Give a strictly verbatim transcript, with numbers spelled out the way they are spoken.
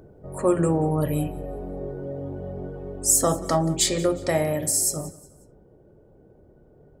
colori sotto un cielo terso.